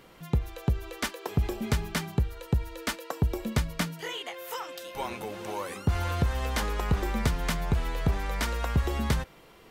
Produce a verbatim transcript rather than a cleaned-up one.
Play that funky Bongo Boy.